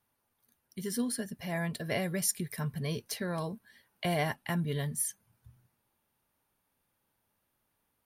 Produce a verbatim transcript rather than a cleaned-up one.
It is also the parent of air rescue company Tyrol Air Ambulance.